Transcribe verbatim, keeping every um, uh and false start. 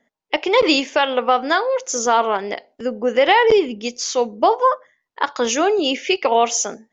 Akken ad yeffer lbaḍna ur ttẓarren deg udrar ideg i d-tṣubbeḍ aqjun yif-ik ɣur-sen.